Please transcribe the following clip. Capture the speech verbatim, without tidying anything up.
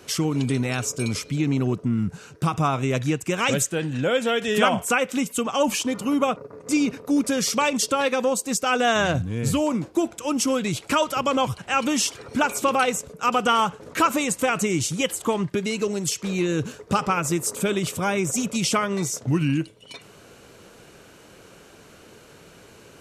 Schon in den ersten Spielminuten. Papa reagiert gereizt. Was denn los heute hier? Flankt seitlich zum Aufschnitt rüber. Die gute Schweinsteigerwurst ist alle. Nee. Sohn guckt unschuldig, kaut aber noch, erwischt, Platzverweis. Aber da, Kaffee ist fertig. Jetzt kommt Bewegung ins Spiel. Papa sitzt völlig frei, sieht die Chance. Mutti.